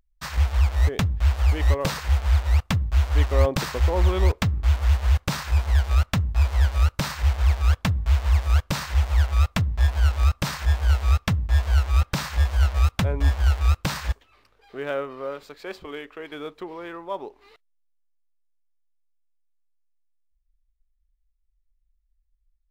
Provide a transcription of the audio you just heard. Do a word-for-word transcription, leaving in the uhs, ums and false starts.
Okay, tweak around, tweak around the controls a little. And we have uh, successfully created a two-layer wobble.